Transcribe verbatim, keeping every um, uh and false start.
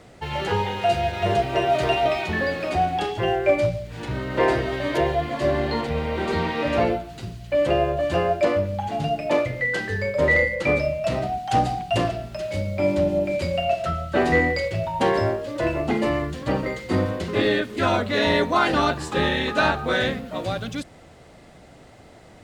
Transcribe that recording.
If you're gay, why not stay that way? Why don't you